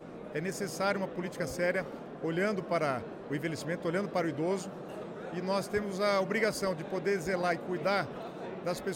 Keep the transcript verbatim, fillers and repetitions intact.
É necessário uma política séria, olhando para o envelhecimento, olhando para o idoso, e nós temos a obrigação de poder zelar e cuidar das pessoas